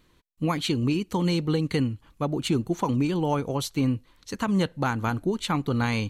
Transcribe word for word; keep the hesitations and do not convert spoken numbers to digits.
Ngoại trưởng Mỹ Tony Blinken và Bộ trưởng Quốc phòng Mỹ Lloyd Austin sẽ thăm Nhật Bản và Hàn Quốc trong tuần này